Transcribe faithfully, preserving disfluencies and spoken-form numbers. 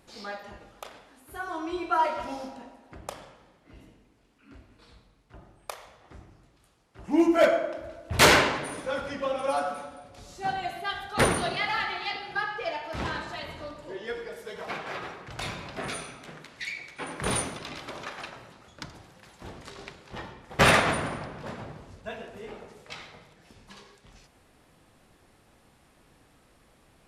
Matteo, siamo mi vai pupe. Pupe! Tanti panorati! Šel je sad skočio, ja radim jednu vatera kod nas šeskolku. Je jebka svega. Dajte ti.